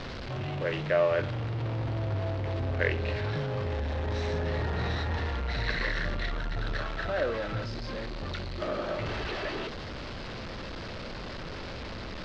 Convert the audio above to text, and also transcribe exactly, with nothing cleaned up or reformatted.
Where are you going? Where are you going? Highly unnecessary. Uh,